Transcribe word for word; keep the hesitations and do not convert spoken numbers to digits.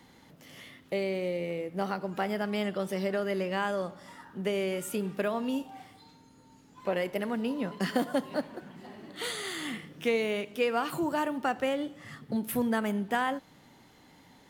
Eh, nos acompaña también el consejero delegado de Simpromi. Por ahí tenemos niños. que, que va a jugar un papel un fundamental.